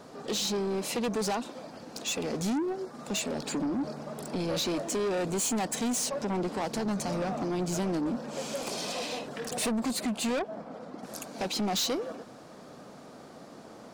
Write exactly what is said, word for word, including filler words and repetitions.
J'ai fait les Beaux-Arts, je suis allée à Digne, après je suis allée à Toulon et j'ai été dessinatrice pour un décorateur d'intérieur pendant une dizaine d'années. Je fais beaucoup de sculptures, papier mâché,